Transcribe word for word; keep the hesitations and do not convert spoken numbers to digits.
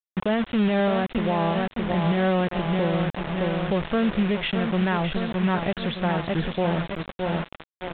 Glancing narrow at the wall, as narrow at the floor, for firm conviction of a mouth not exercised before.